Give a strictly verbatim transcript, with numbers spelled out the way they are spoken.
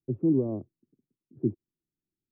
doit